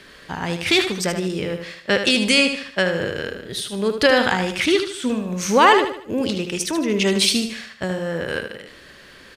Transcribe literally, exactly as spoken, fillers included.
à écrire, que vous allez euh, aider euh, son auteur à écrire, Sous mon voile, où il est question d'une jeune fille euh,